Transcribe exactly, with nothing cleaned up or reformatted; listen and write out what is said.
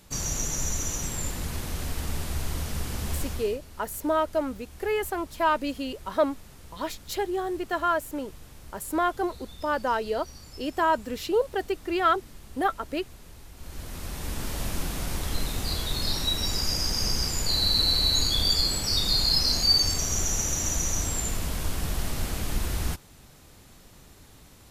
मेक्सिके अस्माकं विक्रयसङ्ख्याभिः अहम् आश्चर्यान्वितः अस्मि। अस्माकम् उत्पादाय एतादृशीं प्रतिक्रियां न अपेक्षे।